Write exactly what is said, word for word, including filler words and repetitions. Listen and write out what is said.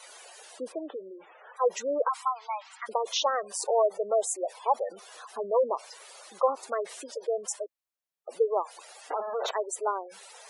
Bethinkingly, I drew up my legs, and by chance or the mercy of heaven, I know not, got my feet against the, the rock on which I was lying.